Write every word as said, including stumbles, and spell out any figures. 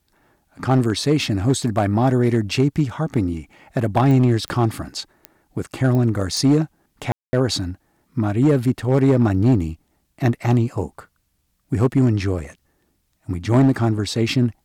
a conversation hosted by moderator J P Harpigny at a Bioneers conference, with Carolyn Garcia, Kat Harrison, Maria Vittoria Magnini, and Annie Oak. We hope you enjoy it, and we join the conversation